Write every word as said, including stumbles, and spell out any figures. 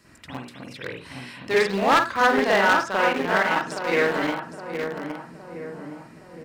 twenty twenty-three. There's more carbon dioxide in our atmosphere than atmosphere than